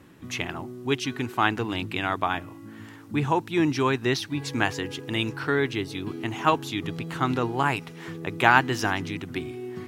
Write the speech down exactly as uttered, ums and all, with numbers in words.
channel, which you can find the link in our bio. We hope you enjoy this week's message and it encourages you and helps you to become the light that God designed you to be.